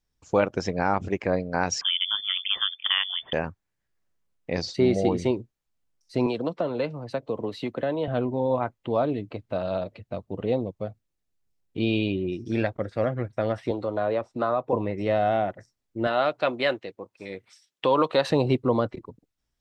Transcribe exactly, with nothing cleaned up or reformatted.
fuertes en África, en Asia. Es Sí, sí, muy, sí. Sin irnos tan lejos, exacto. Rusia y Ucrania es algo actual el que está, que está ocurriendo, pues. Y, y las personas no están haciendo nada, nada por mediar, nada cambiante, porque todo lo que hacen es diplomático.